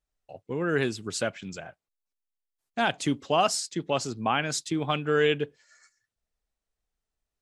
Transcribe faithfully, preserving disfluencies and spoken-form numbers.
What are his receptions at? Ah, two plus. Two plus is minus two hundred.